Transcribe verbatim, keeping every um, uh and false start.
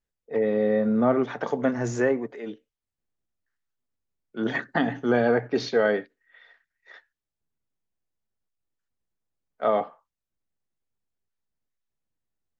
آه، النار اللي هتاخد منها ازاي وتقل؟ لا. لا، ركز شوية. اه.